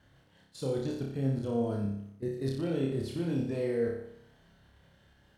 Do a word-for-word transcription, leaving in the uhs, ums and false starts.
So it just depends on it, it's really it's really there